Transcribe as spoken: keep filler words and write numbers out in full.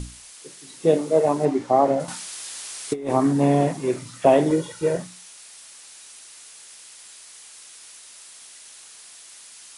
इसके अंदर हमें दिखा रहा है कि हमने एक स्टाइल यूज़ किया है।